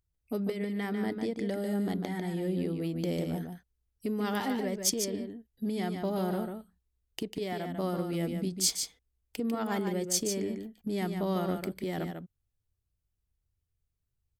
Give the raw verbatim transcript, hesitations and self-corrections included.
Obedo nam madit loyo ma dano aye oyubo i deba. I mwaka alip acel mia aboro ki pyera aboro wiye abic ki mwaka alip acel mia aboro ki pyera